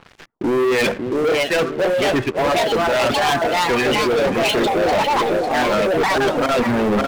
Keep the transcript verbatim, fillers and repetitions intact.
сейчас эта ситуация, да,